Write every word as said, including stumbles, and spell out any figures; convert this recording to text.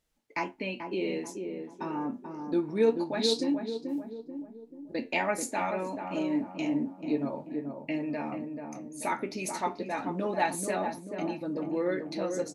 I think is, is um, um, the real the question. Real question when Aristotle and and you know you know and, um, and um, Socrates talked about know thyself, and even the word tells us